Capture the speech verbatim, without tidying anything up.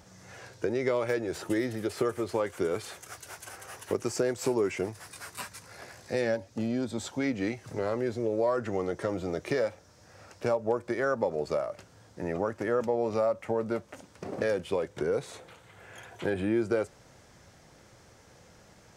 Then you go ahead and you squeeze your surface like this with the same solution. And you use a squeegee. Now I'm using the larger one that comes in the kit to help work the air bubbles out. And you work the air bubbles out toward the edge like this. And as you use that